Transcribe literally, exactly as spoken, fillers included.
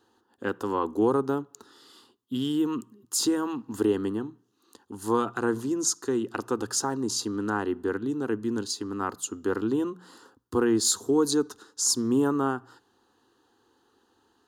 этого города. И тем временем в Раввинской ортодоксальной семинарии Берлина, Rabbiner Seminar zu Berlin, происходит смена